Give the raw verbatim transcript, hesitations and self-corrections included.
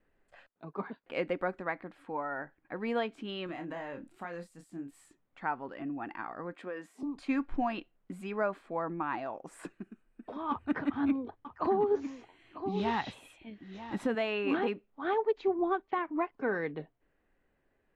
Of course. They broke the record for a relay team, and the farthest distance traveled in one hour, which was two point zero four miles. Walk on Lagos? Oh, yes. Shit. Yes. So they, why, they... Why would you want that record?